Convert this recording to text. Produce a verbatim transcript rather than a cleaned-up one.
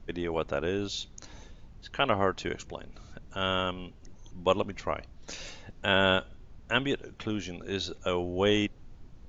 idea what that is. It's kind of hard to explain, um, but let me try. Uh, ambient occlusion is a way